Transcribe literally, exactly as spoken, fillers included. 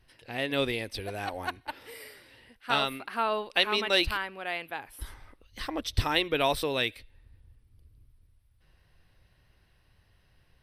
I know the answer to that one. how um, how I how mean, much like, time would I invest? How much time, but also like